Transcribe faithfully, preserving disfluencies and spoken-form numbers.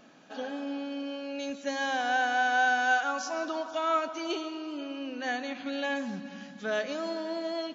النِّسَاءَ صَدُقَاتِهِنَّ نِحْلَةً فَإِن